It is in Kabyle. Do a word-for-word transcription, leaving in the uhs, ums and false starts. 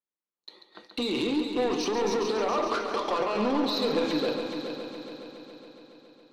Ihi ur ttruẓut ara akk aqeṛṛa-nwen s yideflan.